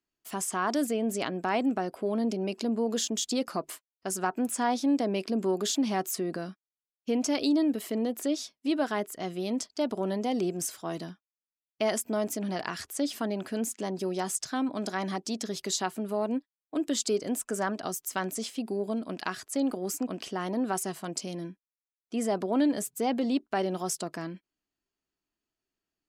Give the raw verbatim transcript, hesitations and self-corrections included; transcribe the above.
Fassade sehen Sie an beiden Balkonen den mecklenburgischen Stierkopf, das Wappenzeichen der mecklenburgischen Herzöge. Hinter ihnen befindet sich, wie bereits erwähnt, der Brunnen der Lebensfreude. Er ist neunzehnhundertachtzig von den Künstlern Jo Jastram und Reinhard Dietrich geschaffen worden und besteht insgesamt aus zwanzig Figuren und achtzehn großen und kleinen Wasserfontänen. Dieser Brunnen ist sehr beliebt bei den Rostockern.